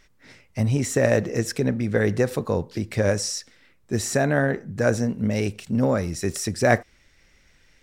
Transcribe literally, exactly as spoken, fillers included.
And he said, it's going to be very difficult because the center doesn't make noise. It's exact.